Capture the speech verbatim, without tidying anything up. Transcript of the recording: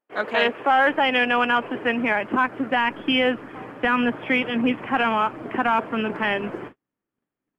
Okay. But as far as I know, no one else is in here. I talked to Zach. He is down the street, and he's cut off, cut off from the pen.